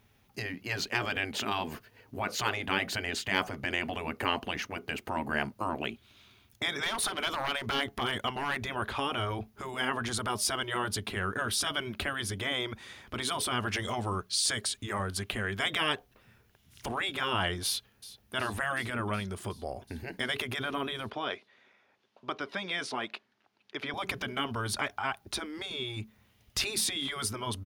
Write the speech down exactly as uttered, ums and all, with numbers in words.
is evidence of what Sonny Dykes and his staff have been able to accomplish with this program early. And they also have another running back by Amari DiMercato, who averages about seven yards a carry, or seven carries a game, but he's also averaging over six yards a carry. They got three guys that are very good at running the football, mm-hmm. and they could get it on either play. But the thing is, like, if you look at the numbers, I, I, to me, T C U is the most